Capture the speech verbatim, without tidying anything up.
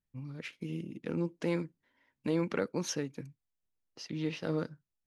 Eu acho que eu não tenho nenhum preconceito. Esse dia eu estava